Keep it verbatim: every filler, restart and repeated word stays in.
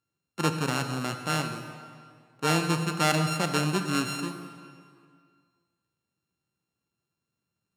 procuravam matá-lo quando ficaram sabendo disso.